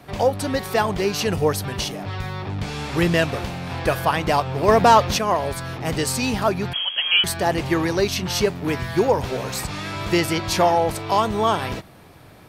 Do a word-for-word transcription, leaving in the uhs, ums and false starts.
Ultimate Foundation Horsemanship. Remember, to find out more about Charles and to see how you can get the most out of your relationship with your horse, visit Charles online